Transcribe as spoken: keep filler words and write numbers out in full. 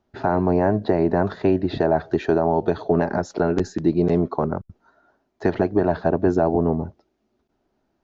می‌فرمایند جدیداً خیلی شلخته شدم و به خونه اصلا رسیدگی نمی‌کنم. طفلک بالاخره به زبون اومد.